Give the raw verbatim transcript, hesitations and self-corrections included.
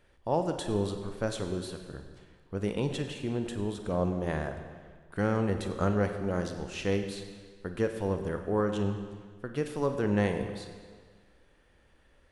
All the tools of Professor Lucifer were the ancient human tools gone mad, grown into unrecognizable shapes, forgetful of their origin, forgetful of their names.